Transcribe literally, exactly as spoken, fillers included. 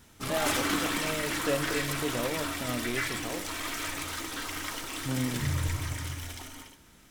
आप अपने strength training पे जाओ, अपना वेट उठाओ।